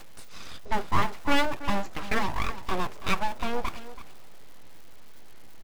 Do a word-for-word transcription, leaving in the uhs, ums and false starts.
The backbone is pure and it's everything that